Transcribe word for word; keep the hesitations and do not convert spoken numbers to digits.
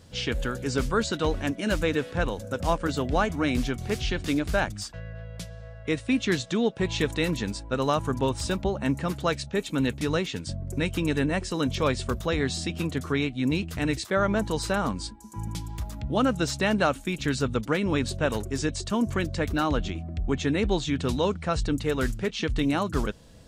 Shifter is a versatile and innovative pedal that offers a wide range of pitch shifting effects. It features dual pitch shift engines that allow for both simple and complex pitch manipulations, making it an excellent choice for players seeking to create unique and experimental sounds. One of the standout features of the Brainwaves pedal is its TonePrint technology, which enables you to load custom-tailored pitch shifting algorithms